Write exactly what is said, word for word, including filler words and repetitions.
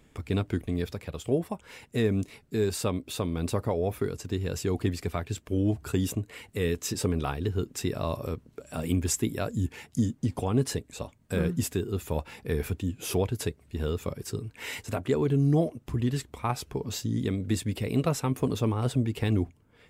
på genopbygning efter katastrofer, øh, øh, som, som man så kan overføre til det her og sige, okay, vi skal faktisk bruge krisen øh, til, som en lejlighed til at, øh, at investere i, i, i grønne ting så, øh, mm. i stedet for, øh, for de sorte ting, vi havde før i tiden. Så der bliver jo et enormt politisk pres på at sige, jamen hvis vi kan ændre samfundet så meget, som vi kan nu,